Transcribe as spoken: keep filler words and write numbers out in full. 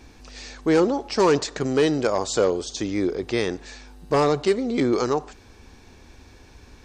We are not trying to commend ourselves to you again, but are giving you an opportunity